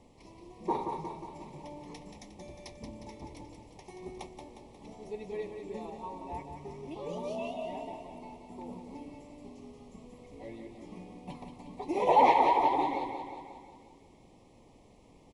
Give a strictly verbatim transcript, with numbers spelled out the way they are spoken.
Does anybody have any uh, Alan Back? Me? Yeah. Cool. Are you?